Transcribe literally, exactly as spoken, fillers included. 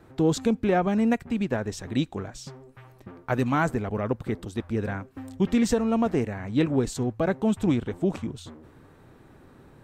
todos que empleaban en actividades agrícolas. Además de elaborar objetos de piedra, utilizaron la madera y el hueso para construir refugios.